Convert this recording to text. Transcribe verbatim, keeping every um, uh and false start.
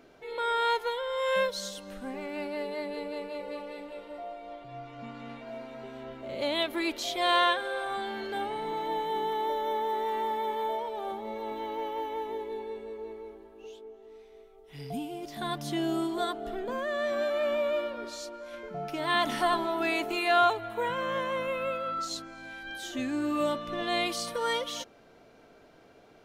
Mother's prayer, every child knows, lead her to a place, guide her with your grace, to a place where she